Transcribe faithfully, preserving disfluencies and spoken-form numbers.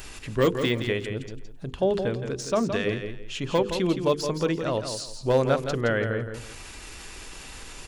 She broke the engagement and told him that someday she hoped he would love somebody else well enough to marry her.